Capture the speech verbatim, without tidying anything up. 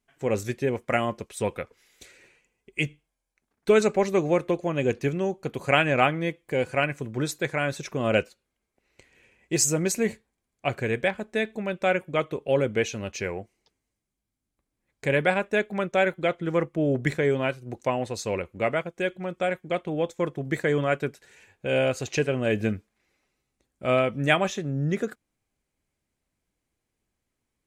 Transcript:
развитие в правилната посока. И той започва да говори толкова негативно, като храни Рангник, храни футболистите, храни всичко наред. И се замислих, а къде бяха тези коментари, когато Оле беше начело? Къде бяха тези коментари, когато Ливърпул убиха Юнайтед буквално с Оле? Кога бяха тези коментари, когато Уотфорд убиха Юнайтед е, с четири на едно? Е, нямаше никакъв